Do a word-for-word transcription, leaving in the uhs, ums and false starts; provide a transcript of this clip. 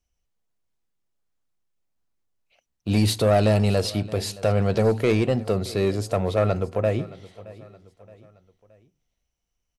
Listo, dale, Daniela, sí, pues también me tengo que ir, entonces estamos hablando por ahí.